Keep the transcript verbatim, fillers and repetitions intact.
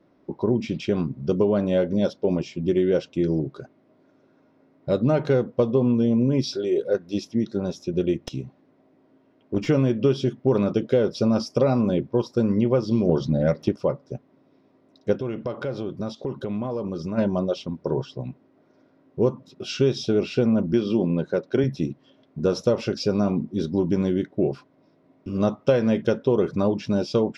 круче, чем добывание огня с помощью деревяшки и лука. Однако подобные мысли от действительности далеки. Ученые до сих пор натыкаются на странные, просто невозможные артефакты, которые показывают, насколько мало мы знаем о нашем прошлом. Вот шесть совершенно безумных открытий, доставшихся нам из глубины веков, над тайной которых научное сообщество